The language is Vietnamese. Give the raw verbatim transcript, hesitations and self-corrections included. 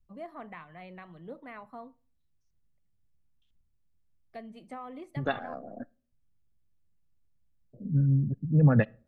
Có biết hòn đảo này nằm ở nước nào không? Cần chị cho list đáp án Dạ, không? ừm, nhưng mà để